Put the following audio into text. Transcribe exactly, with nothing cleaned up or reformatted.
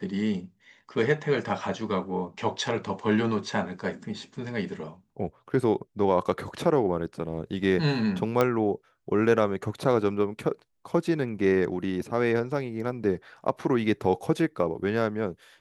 기업들이 그 혜택을 다 가져가고 격차를 더 벌려놓지 않을까 싶은 생각이 들어. 어, 그래서 너가 아까 격차라고 말했잖아. 이게 음, 정말로 원래라면 격차가 점점 켜, 커지는 게 우리 사회의 현상이긴 한데 앞으로 이게 더 커질까 봐. 왜냐하면